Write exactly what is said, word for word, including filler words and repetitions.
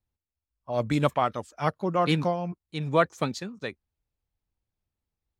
uh, been a part of Acko dot com. In, in what functions? Like